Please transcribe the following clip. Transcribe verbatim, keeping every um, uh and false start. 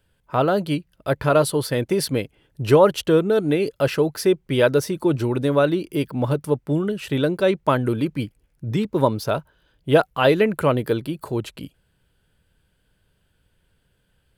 हालाँकि, अठारह सौ सैंतीस में जॉर्ज टर्नर ने अशोक से पियादसी को जोड़ने वाली एक महत्वपूर्ण श्रीलंकाई पांडुलिपि, दीपवमसा, या आइलैंड क्रॉनिकल की खोज की।